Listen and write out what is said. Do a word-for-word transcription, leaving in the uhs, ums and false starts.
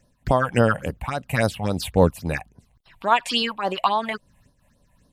partner at Podcast One Sportsnet. Brought to you by the all-new